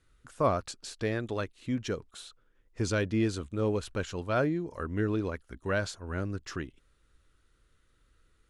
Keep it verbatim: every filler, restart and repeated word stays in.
thoughts stand like huge oaks. His ideas of no especial value are merely like the grass around the tree.